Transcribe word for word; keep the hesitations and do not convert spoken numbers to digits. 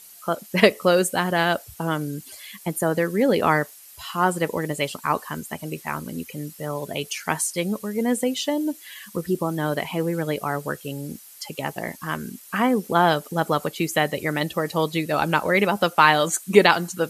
cl- close that up. Um, and so there really are positive organizational outcomes that can be found when you can build a trusting organization where people know that, hey, we really are working together. Um, I love, love, love what you said that your mentor told you, though. I'm not worried about the files. Get out into the